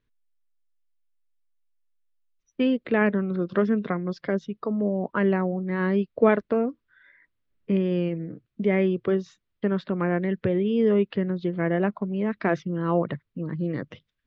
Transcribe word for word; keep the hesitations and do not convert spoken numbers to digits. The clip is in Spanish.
Sí, claro, nosotros entramos casi como a la una y cuarto, em, de ahí pues que nos tomaran el pedido y que nos llegara la comida casi una hora, imagínate.